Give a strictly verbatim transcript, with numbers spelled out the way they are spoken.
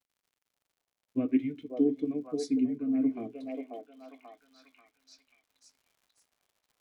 O labirinto torto não conseguiu enganar o rato.